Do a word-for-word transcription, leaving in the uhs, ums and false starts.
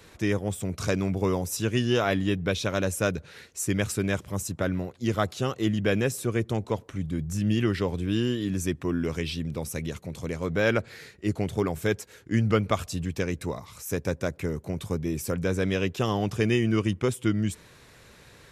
Téhéran sont très nombreux en Syrie, alliés de Bachar el-Assad. Ces mercenaires principalement irakiens et libanais seraient encore plus de dix mille aujourd'hui. Ils épaulent le régime dans sa guerre contre les rebelles et contrôlent en fait une bonne partie du territoire. Cette attaque contre des soldats américains a entraîné une riposte musclée.